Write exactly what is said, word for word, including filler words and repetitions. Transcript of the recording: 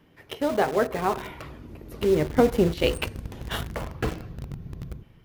Killed that workout. Getting a protein shake.